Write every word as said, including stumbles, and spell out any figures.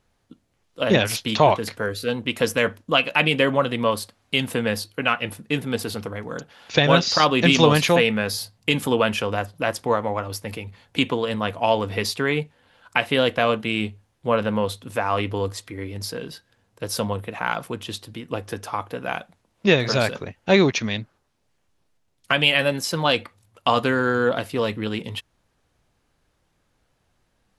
and yeah, speak talk. with this person because they're like, I mean, they're one of the most infamous, or not inf infamous isn't the right word. Famous, one, probably the most famous, influential. That's that's more more what I was thinking. People in like all of history. I feel like that would be one of the most valuable experiences that someone could have, would just to be like to talk to that. Yeah, exactly. Person. I get what you mean. I mean, and then some like other, I feel like really interesting.